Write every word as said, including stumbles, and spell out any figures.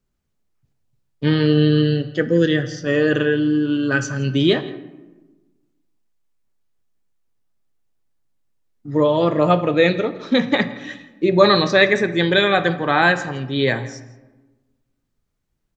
Mm, ¿qué podría ser la sandía? Bro, roja por dentro. Y bueno, no sé de que septiembre era la temporada de sandías.